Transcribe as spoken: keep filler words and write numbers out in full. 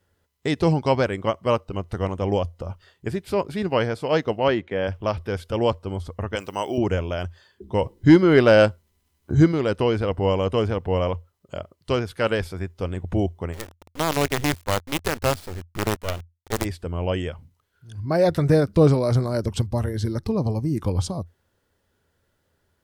ei tohon kaverin välttämättä kannata luottaa. Ja sitten siinä vaiheessa on aika vaikea lähteä sitä luottamusta rakentamaan uudelleen, kun hymyilee, hymyilee toisella puolella ja toisella puolella, ja toisessa kädessä sitten on niinku puukko, niin mä oon oikein hiffaa, että miten tässä sitten pyritään edistämään lajia. Mä jätän teille toisenlaisen ajatuksen pariin, sillä tulevalla viikolla saat